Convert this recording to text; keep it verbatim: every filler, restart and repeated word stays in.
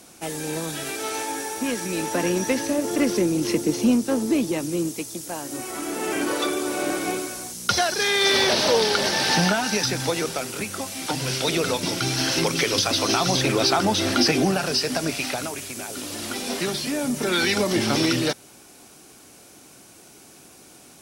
Al león. diez mil para empezar, trece mil setecientos bellamente equipado. ¡Qué rico! Nadie hace el pollo tan rico como el pollo loco, porque lo sazonamos y lo asamos según la receta mexicana original. Yo siempre le digo a mi familia...